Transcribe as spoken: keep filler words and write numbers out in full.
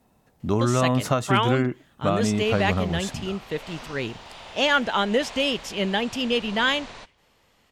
놀라운 사실들을 많이 발견하고 있습니다. And on this date in nineteen eighty-nine,